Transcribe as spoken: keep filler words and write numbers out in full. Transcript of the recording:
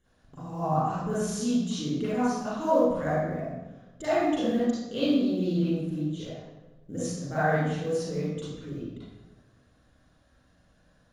Oh, I beseech you, give us the whole program. Don't omit any leading feature, Mister Burridge was heard to plead.